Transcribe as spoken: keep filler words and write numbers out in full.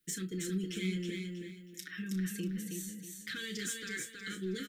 something that we can, how do I want to say this, kind of just start uplifting